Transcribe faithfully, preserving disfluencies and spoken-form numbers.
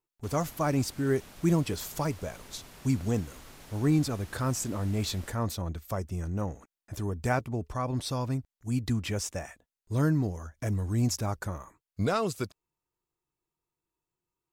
With our fighting spirit, we don't just fight battles, we win them. Marines are the constant our nation counts on to fight the unknown. And through adaptable problem solving, we do just that. Learn more at marines dot com. Now's the